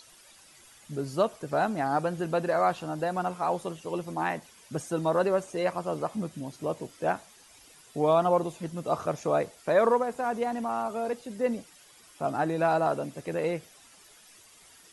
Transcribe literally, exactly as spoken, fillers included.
بالظبط فاهم، يعني انا بنزل بدري قوي عشان دايما الحق اوصل الشغل في ميعاد. بس المره دي بس ايه، حصل زحمه مواصلات وبتاع، وانا برضو صحيت متاخر شويه، فهي الربع ساعه دي يعني ما غيرتش الدنيا. فقام قال لي لا لا ده انت كده ايه،